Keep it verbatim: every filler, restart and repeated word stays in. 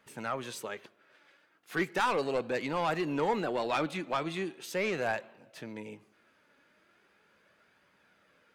And I was just like freaked out a little bit. You know, I didn't know him that well. Why would you, why would you say that to me?